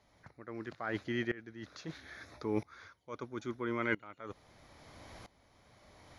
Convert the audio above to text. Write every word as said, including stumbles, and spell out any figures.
মোটামুটি পাইকারি রেট দিচ্ছি। তো কত প্রচুর পরিমাণে ডাঁটা